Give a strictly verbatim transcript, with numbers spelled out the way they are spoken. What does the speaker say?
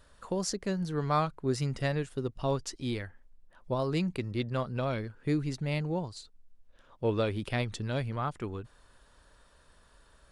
Corsican's remark was intended for the poet's ear, while Lincoln did not know who his man was, although he came to know him afterward.